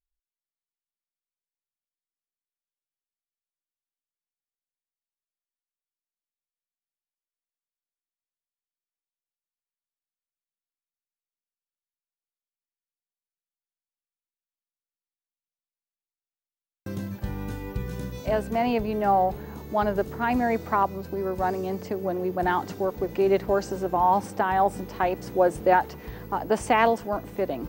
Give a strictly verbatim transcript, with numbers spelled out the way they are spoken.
As many of you know, one of the primary problems we were running into when we went out to work with gaited horses of all styles and types was that uh, the saddles weren't fitting.